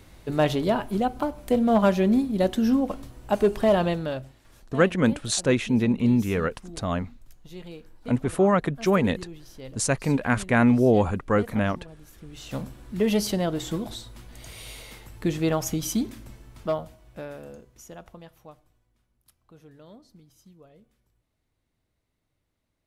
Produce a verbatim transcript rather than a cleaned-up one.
Le Mageia, il n'a pas tellement rajeuni, il a toujours à peu près la même... The regiment was stationed in India at the time, and before I could join it, the Second Afghan War had broken out. Le gestionnaire de sources, que je vais lancer ici. Bon, euh, c'est la première fois que je le lance, mais ici, ouais.